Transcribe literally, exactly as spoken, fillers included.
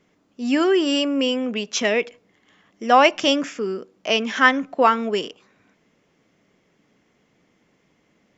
Eu Yee Ming Richard Loy Keng Foo and Han Guangwei